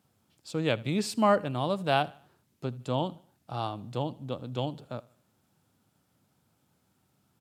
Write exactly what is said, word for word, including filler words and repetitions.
So yeah, be smart and all of that, but don't, um, don't, don't, don't uh,